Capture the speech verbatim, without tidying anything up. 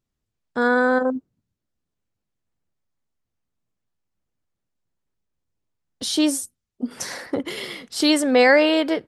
Um, she's she's married